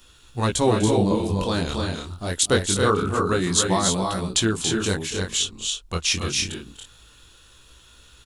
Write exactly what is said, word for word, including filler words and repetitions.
When I told Wilma of the plan, I expected her to raise violent and tearful objections, but she didn't.